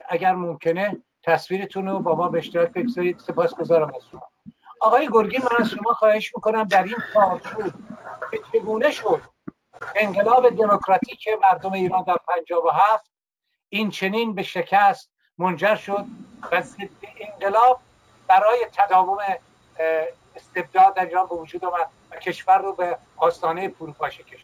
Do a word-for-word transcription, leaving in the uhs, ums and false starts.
اگر ممکنه تصویرتون رو با ما به اشتراک بگذارید. سپاسگزارم از شما. آقای گرگین، من از شما خواهش میکنم در این چارچوب که چگونه شد انقلاب دموکراتیک مردم ایران در پنجاه و هفت این چنین به شکست منجر شد و ضد انقلاب برای تداوم استبداد در ایران به وجود آمد و کشور رو به آستانه فروپاشی کشید.